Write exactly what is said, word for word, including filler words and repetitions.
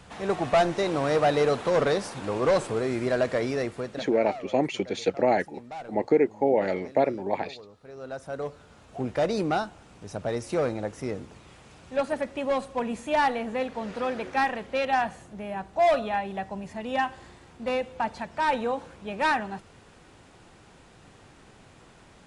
El ocupante Noé Valero Torres logró sobrevivir a la caída y fue isuäratus ampsudesse praegu oma kõrghooajal Pärnu lahest. Lázaro Julcarima desapareció en el accidente. Los efectivos policiales del control de carreteras de Acoya y la comisaría de Pachacayo llegaron a